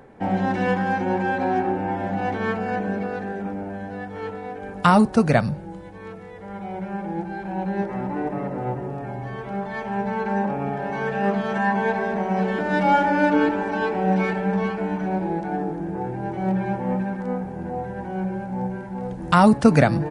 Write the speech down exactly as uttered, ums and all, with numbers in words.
Autogram. Autogram.